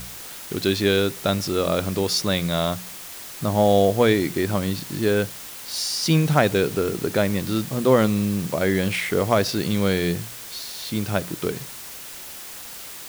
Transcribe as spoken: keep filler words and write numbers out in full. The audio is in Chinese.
有这些单词啊，很多 slang 啊，然后会给他们一些心态的的的概念，就是很多人把语言学坏是因为心态不对。